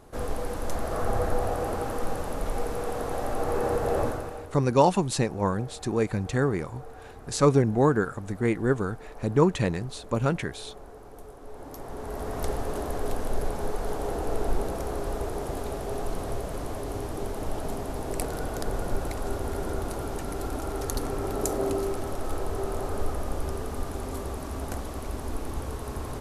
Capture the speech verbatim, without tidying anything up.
From the Gulf of Saint Lawrence to Lake Ontario, the southern border of the Great River had no tenants but hunters.